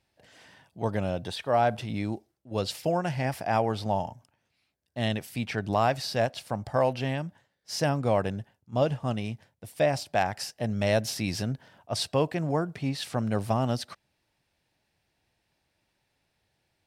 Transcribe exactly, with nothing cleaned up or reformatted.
we're going to describe to you was four and a half hours long, and it featured live sets from Pearl Jam, Soundgarden, Mudhoney, the Fastbacks, and Mad Season, a spoken word piece from Nirvana's